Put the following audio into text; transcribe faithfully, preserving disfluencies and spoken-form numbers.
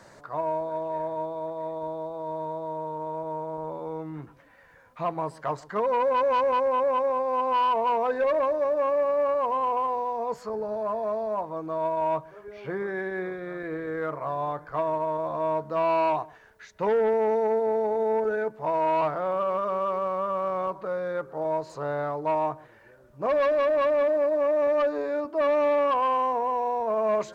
А московская славна широка, да, что ли поэты посела на